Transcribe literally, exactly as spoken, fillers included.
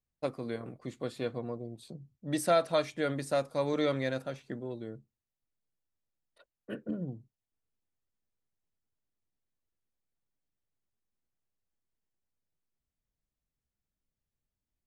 takılıyorum kuşbaşı yapamadığım için. Bir saat haşlıyorum, bir saat kavuruyorum gene taş gibi oluyor.